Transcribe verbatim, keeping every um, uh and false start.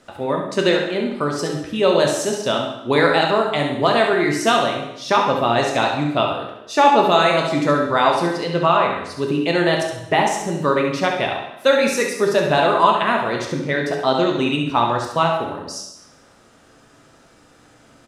platform to their in-person P O S system, wherever and whatever you're selling, Shopify's got you covered. Shopify helps you turn browsers into buyers with the internet's best converting checkout, thirty-six percent better on average compared to other leading commerce platforms.